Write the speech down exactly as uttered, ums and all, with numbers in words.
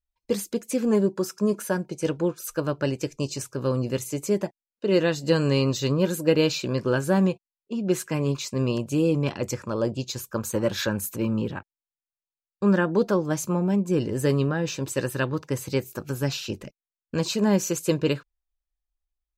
Перспективный выпускник Санкт-Петербургского политехнического университета, прирожденный инженер с горящими глазами и бесконечными идеями о технологическом совершенстве мира. Он работал в восьмом отделе, занимающемся разработкой средств защиты, начиная с систем перехвата